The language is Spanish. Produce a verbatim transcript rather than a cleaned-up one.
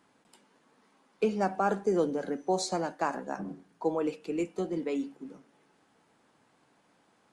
Es la parte donde reposa la carga, como el esqueleto del vehículo.